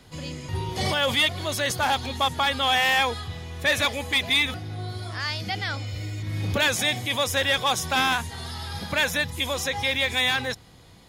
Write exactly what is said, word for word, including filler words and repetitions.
Eu vi que você estava com o Papai Noel. Fez algum pedido? Ainda não. O presente que você iria gostar, o presente que você queria ganhar nesse